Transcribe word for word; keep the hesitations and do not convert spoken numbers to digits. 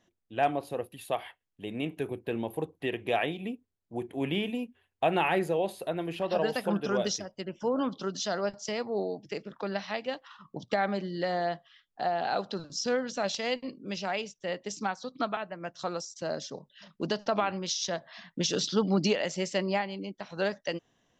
لا، ما تصرفتيش صح، لان انت كنت المفروض ترجعي لي وتقولي لي انا عايز اوصل، انا مش هقدر حضرتك ما اوصله بتردش على دلوقتي. التليفون، وما بتردش على الواتساب، وبتقفل كل حاجة، وبتعمل اوت اوف سيرفيس عشان مش عايز ت- تسمع صوتنا بعد ما تخلص آه، شغل. وده طبعا مش مش اسلوب مدير اساسا، يعني ان انت حضرتك